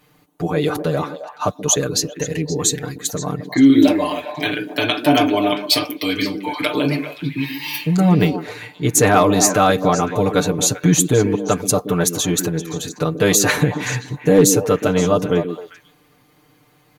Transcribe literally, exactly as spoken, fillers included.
puheenjohtaja hattu siellä sitten eri vuosina, eikö sitä vaan? Kyllä vaan. Tänä, tänä vuonna sattui minun kohdalleni. No niin. Itsehän olin sitä aikoinaan polkaisemassa pystyyn, mutta sattuneesta syystä nyt, kun sitten on töissä, töissä tota, niin,